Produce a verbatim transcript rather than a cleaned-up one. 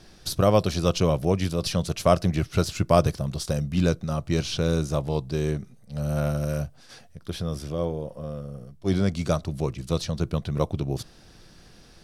Sprawa to się zaczęła w Łodzi w dwa tysiące czwartym, gdzie przez przypadek tam dostałem bilet na pierwsze zawody, e, jak to się nazywało, e, Pojedynek Gigantów w Łodzi w dwa tysiące piątym roku. To było